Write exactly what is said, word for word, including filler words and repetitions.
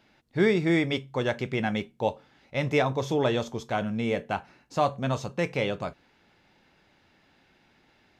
Hyi hyi Mikko ja Kipinä Mikko. En tiedä, onko sulle joskus käynyt niin, että sä oot menossa tekemään jotain.